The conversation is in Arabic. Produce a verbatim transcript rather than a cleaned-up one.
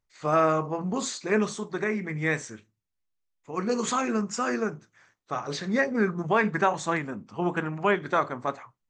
فبنبص لقينا الصوت ده جاي من ياسر، فقلنا له سايلنت سايلنت، فعلشان يعمل الموبايل بتاعه سايلنت، هو كان الموبايل بتاعه كان فاتحه،